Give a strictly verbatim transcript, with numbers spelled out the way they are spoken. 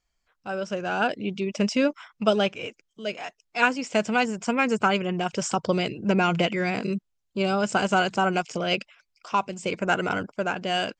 I will say that you do tend to, but like it, like a- as you said, sometimes it's sometimes it's not even enough to supplement the amount of debt you're in. You know, it's not it's not it's not enough to like compensate for that amount of for that debt.